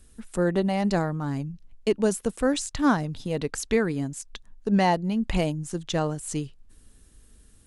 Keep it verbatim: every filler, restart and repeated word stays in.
Ferdinand Armine. It was the first time he had experienced the maddening pangs of jealousy.